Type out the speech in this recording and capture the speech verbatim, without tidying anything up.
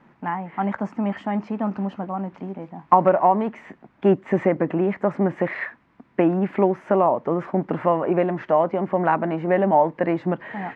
Nein, habe ich das für mich schon entschieden und da muss man gar nicht reinreden. Aber amix gibt es eben gleich, dass man sich beeinflussen lässt. Es kommt darauf an, in welchem Stadium des Lebens ist, in welchem Alter ist man. Ja.